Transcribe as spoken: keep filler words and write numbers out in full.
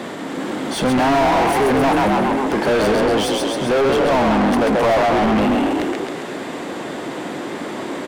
So now I fear nothing, because it was those omens that brought you me.